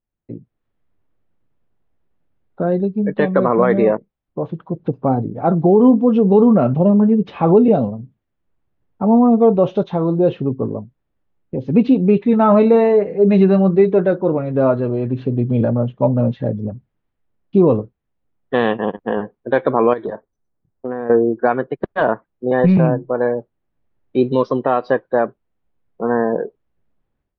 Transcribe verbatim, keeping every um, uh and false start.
তাইলে কিন্তু এটা একটা আমরা ভালো এখানে আইডিয়া। প্রফিট করতে পারি। আর গরু পর্যন্ত, গরু না, ধরো আমরা যদি ছাগলই আনলাম, আমার মনে করো দশটা ছাগল দিয়ে শুরু করলাম, ঠিক আছে, বিক্রি বিক্রি না হইলে এই নিজেদের মধ্যেই তো এটা কোরবানি দেওয়া যাবে, এদিক সেদিক মিলে আমরা কম দামে ছেড়ে দিলাম, কি বলো? হ্যাঁ হ্যাঁ হ্যাঁ, এটা একটা ভালো আইডিয়া। মানে ওই গ্রামে থেকে নিয়ে আসা হুম। একবারে, ঈদ মৌসুমটা আছে একটা, মানে